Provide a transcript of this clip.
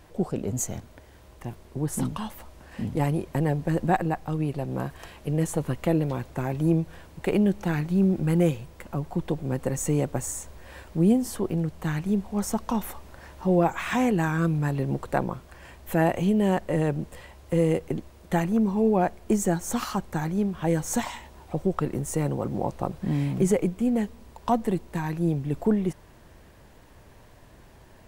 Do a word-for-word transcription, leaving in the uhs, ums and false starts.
حقوق الانسان والثقافه. مم. يعني انا بقلق قوي لما الناس تتكلم عن التعليم وكانه التعليم مناهج او كتب مدرسيه بس، وينسوا انه التعليم هو ثقافه، هو حاله عامه للمجتمع. فهنا التعليم هو اذا صح التعليم هيصح حقوق الانسان والمواطن. مم. اذا ادينا قدر التعليم لكل